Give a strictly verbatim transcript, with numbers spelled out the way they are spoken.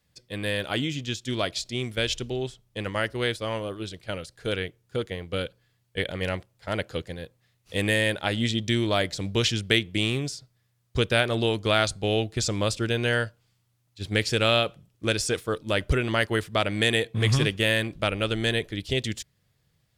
And then I usually just do like steamed vegetables in the microwave. So I don't know if it really count as cooking, cooking, but it, I mean, I'm kind of cooking it. And then I usually do like some Bush's baked beans, put that in a little glass bowl, get some mustard in there, just mix it up, let it sit for like, put it in the microwave for about a minute, mm-hmm. mix it again, about another minute. Cause you can't do, t-